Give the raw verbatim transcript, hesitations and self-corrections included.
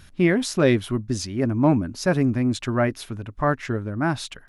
Here slaves were busy in a moment setting things to rights for the departure of their master.